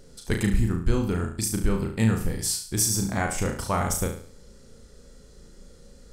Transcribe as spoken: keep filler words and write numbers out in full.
The computer builder is the builder interface. This is an abstract class that